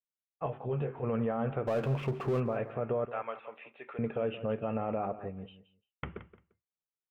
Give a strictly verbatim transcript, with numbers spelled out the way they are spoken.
Aufgrund der kolonialen Verwaltungsstrukturen war Ecuador damals vom Vizekönigreich Neugranada abhängig.